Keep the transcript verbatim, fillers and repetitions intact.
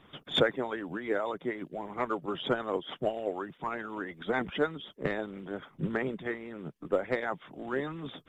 Secondly, reallocate one hundred percent of small refinery exemptions and maintain the half R I Ns